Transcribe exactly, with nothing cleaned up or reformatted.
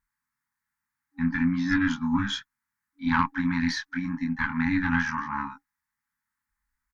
Entremig de les dues hi ha el primer esprint intermedi de la jornada.